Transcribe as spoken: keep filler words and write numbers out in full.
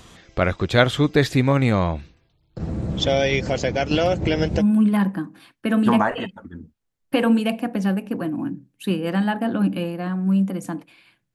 para escuchar su testimonio. Soy José Carlos Clemente. Muy larga, pero mira, no, que, pero mira que a pesar de que, bueno, bueno, sí, eran largas, lo, era muy interesante.